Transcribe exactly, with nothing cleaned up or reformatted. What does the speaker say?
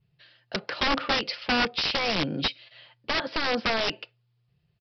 of concrete for change. That sounds like